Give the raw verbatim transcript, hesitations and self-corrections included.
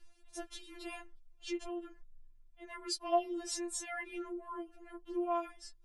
It's up to you, Dan, she told him, and there was all the sincerity in the world in her blue eyes.